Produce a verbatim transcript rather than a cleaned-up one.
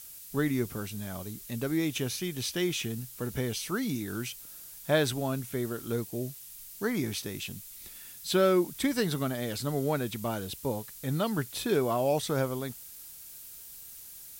radio personality, and W H S C, the station, for the past three years, has one favorite local radio station. So, two things I'm going to ask. Number one, that you buy this book. And number two, I'll also have a link